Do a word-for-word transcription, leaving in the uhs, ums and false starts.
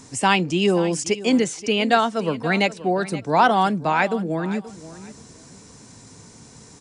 signed deals to end a standoff over grain exports brought on by the war in Ukraine.